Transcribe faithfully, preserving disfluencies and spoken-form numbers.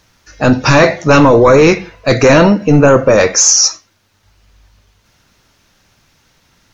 and packed them away again in their bags.